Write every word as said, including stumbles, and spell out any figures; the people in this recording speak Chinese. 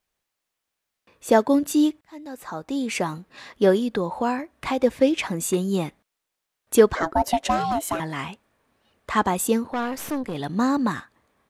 小公鸡看到草地上有一朵花开得非常鲜艳，就爬过去摘了下来。它把鲜花送给了妈妈，